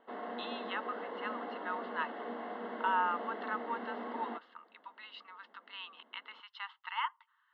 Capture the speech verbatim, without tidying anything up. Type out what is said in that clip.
И я бы хотела у тебя узнать, а вот работа с голосом и публичные выступления, это сейчас тренд?